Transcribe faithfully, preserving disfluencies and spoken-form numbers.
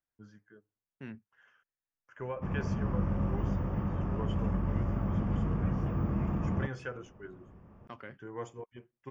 música. Hum. Porque, eu, porque assim, eu, eu ouço muito, eu gosto de ouvir muito, mas eu sou muito de experienciar as coisas. Okay. Então eu gosto de ouvir